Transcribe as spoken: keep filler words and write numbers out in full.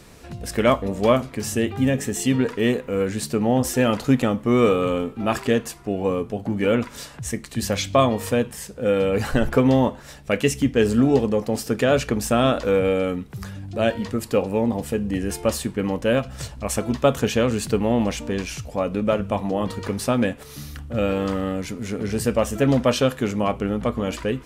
Parce que là, on voit que c'est inaccessible et euh, justement, c'est un truc un peu euh, market pour, euh, pour Google. C'est que tu saches pas en fait euh, comment, enfin, qu'est-ce qui pèse lourd dans ton stockage. Comme ça, euh, bah, ils peuvent te revendre en fait des espaces supplémentaires. Alors, ça coûte pas très cher justement. Moi, je paye, je crois, deux balles par mois, un truc comme ça. Mais euh, je, je, je sais pas, c'est tellement pas cher que je me rappelle même pas combien je paye.